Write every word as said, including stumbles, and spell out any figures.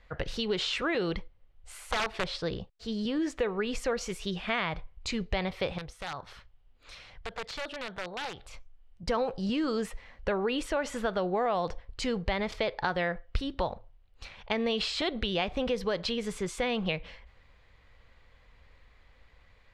but he was shrewd selfishly. He used the resources he had to benefit himself. But the children of the light don't use the resources of the world to benefit other people. And they should be, I think, is what Jesus is saying here.